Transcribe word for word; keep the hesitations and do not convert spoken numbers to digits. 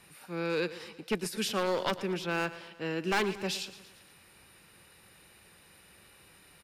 w, kiedy słyszą o tym, że dla nich też